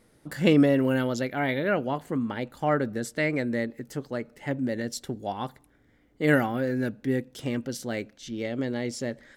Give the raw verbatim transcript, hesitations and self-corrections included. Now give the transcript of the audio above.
came in when I was like, all right, I gotta walk from my car to this thing, and then it took like ten minutes to walk, you know, in a big campus like G M, and I said,